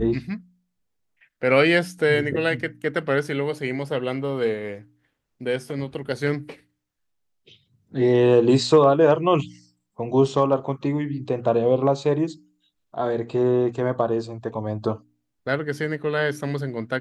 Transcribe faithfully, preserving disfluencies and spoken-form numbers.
Sí. Ujú. Pero oye, este, Nicolai, ¿qué, qué te parece? Y luego seguimos hablando de, de esto en otra ocasión. Eh, listo, dale, Arnold. Con gusto hablar contigo y intentaré ver las series, a ver qué, qué me parecen, te comento. Claro que sí, Nicolai, estamos en contacto.